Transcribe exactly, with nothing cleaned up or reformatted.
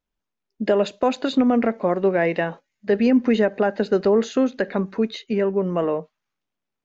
De les postres no me'n recordo gaire; devien pujar plates de dolços de can Puig i algun meló.